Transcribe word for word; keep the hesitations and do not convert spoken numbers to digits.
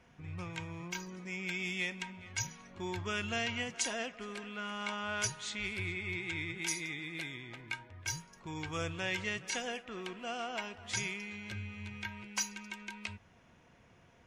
നീയൻ കുവലയ ചടുലാക്ഷി കുവലയ ചടുലാക്ഷി